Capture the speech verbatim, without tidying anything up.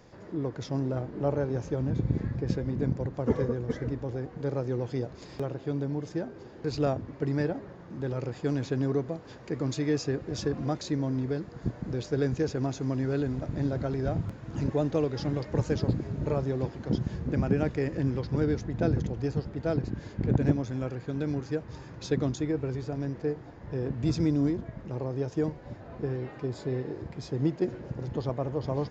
lo que son la, las radiaciones que se emiten por parte de los equipos de, de radiología. La región de Murcia es la primera de las regiones en Europa que consigue ese, ese máximo nivel de excelencia, ese máximo nivel en la, en la calidad en cuanto a lo que son los procesos radiológicos. De manera que en los nueve hospitales, los diez hospitales que tenemos en la región de Murcia, se consigue precisamente eh, disminuir la radiación eh, que, se, que se emite por estos aparatos a los